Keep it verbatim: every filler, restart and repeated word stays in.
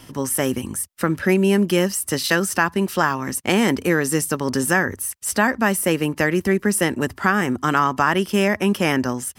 savings. From premium gifts to show-stopping flowers and irresistible desserts, start by saving thirty-three percent with Prime on all body care and candles.